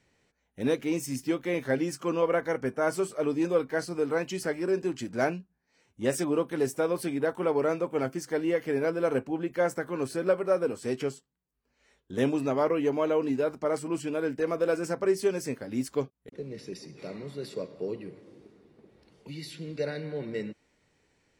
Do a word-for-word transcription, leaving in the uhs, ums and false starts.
en el que insistió que en Jalisco no habrá carpetazos, aludiendo al caso del rancho Izaguirre en Teuchitlán, y aseguró que el Estado seguirá colaborando con la Fiscalía General de la República hasta conocer la verdad de los hechos. Lemus Navarro llamó a la unidad para solucionar el tema de las desapariciones en Jalisco. Necesitamos de su apoyo. Hoy es un gran momento.